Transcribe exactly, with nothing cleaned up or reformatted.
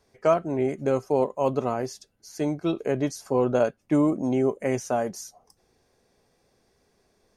McCartney therefore authorized single edits for the two new A-sides.